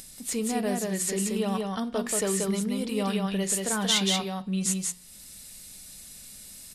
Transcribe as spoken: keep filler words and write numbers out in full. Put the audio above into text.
Ci ne razveselijo, ampak se vznemirijo in prestrašijo.